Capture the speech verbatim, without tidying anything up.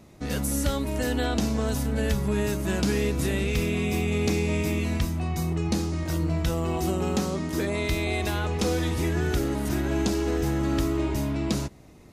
It's something I must live with every day, and all the pain I put you